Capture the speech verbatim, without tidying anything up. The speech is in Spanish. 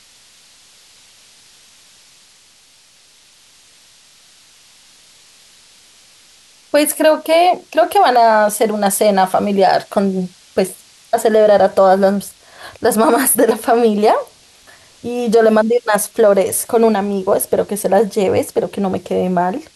Pues creo que, creo que van a hacer una cena familiar con, pues, a celebrar a todas las, las mamás de la familia. Y yo le mandé unas flores con un amigo, espero que se las lleve, espero que no me quede mal.